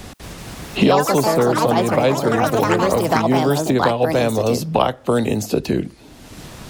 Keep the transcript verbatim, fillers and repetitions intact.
He also serves on the advisory board of the University of Alabama's Blackburn Institute.